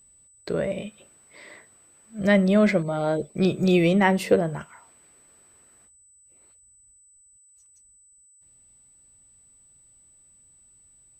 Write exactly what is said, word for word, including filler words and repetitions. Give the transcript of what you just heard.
对，那你有什么？你你云南去了哪儿？